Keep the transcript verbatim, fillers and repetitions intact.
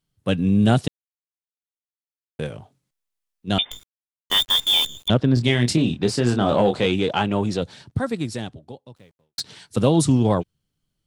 but nothing. Nothing. Nothing is guaranteed. This isn't a, okay, I know he's a perfect example. Go, okay, folks. For those who are